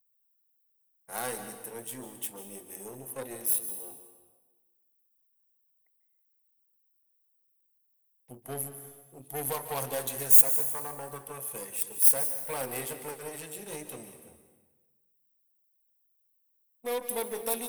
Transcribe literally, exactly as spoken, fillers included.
Ai, entrou de última, amiga. Eu não faria isso, não. O povo, o povo acordar de ressaca e falar mal da tua festa. Sabe? Planeja, planeja direito, amiga. Não, tu vai botar ali